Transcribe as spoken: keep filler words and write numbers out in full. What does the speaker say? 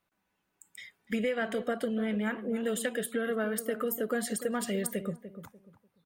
Bide bat topatu nuenean Windowsek Explorer babesteko zeukan sistema saihesteko.